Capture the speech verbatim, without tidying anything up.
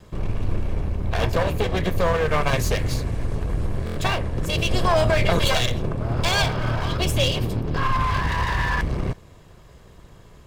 I don't think we can throw it on I six. Try. See if you can go over and okay. And we saved.